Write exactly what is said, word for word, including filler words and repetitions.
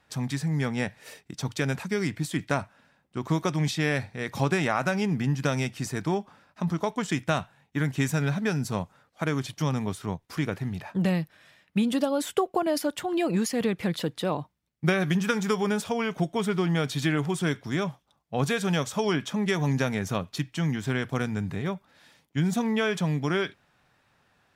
정치 생명에 적지 않은 타격을 입힐 수 있다. 또 그것과 동시에 거대 야당인 민주당의 기세도 한풀 꺾을 수 있다. 이런 계산을 하면서 화력을 집중하는 것으로 풀이가 됩니다. 네, 민주당은 수도권에서 총력 유세를 펼쳤죠. 네, 민주당 지도부는 서울 곳곳을 돌며 지지를 호소했고요. 어제 저녁 서울 청계광장에서 집중 유세를 벌였는데요. 윤석열 정부를